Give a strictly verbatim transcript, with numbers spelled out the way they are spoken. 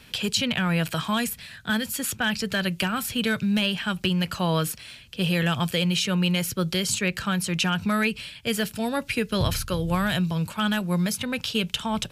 kitchen area of the house, and it's suspected that a gas heater may have been the cause. Cahirla of the Innishowen Municipal District, Councillor Jack Murray, is a former pupil of Scolwara in Buncrana, where Mister McCabe taught